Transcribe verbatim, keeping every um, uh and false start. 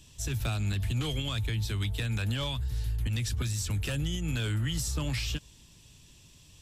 Ses fans. Et puis Noron accueille ce week-end à Niort une exposition canine, huit cents chiens.